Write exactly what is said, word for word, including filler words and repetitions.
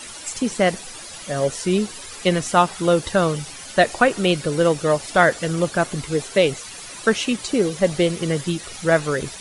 He said, "Elsie," in a soft, low tone that quite made the little girl start and look up into his face, for she too had been in a deep reverie.